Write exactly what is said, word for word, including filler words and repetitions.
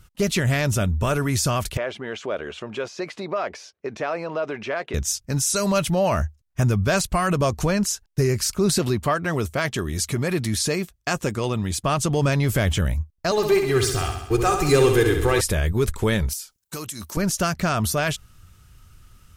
Get your hands on buttery soft cashmere sweaters from just sixty bucks, Italian leather jackets, and so much more. And the best part about Quince, they exclusively partner with factories committed to safe, ethical, and responsible manufacturing. Elevate your style without the elevated price tag with Quince. Go to quince dot com slash